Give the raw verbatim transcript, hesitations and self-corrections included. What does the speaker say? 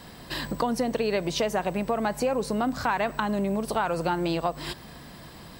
კონცენტრირების შესახებ ინფორმაცია რუსულმა მხარემ ანონიმურ წყაროსგან მიიღო.